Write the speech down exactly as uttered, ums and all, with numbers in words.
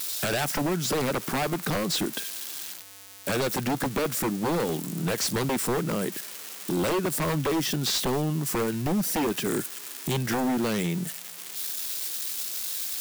And afterwards they had a private concert. And that the Duke of Bedford will, next Monday fortnight, lay the foundation stone for a new theater in Drury Lane.